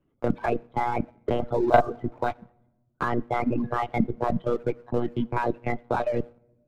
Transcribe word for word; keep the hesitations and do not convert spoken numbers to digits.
The type tag, say hello to Quinn. I'm tagging high and potentials with cozy podcast sweaters.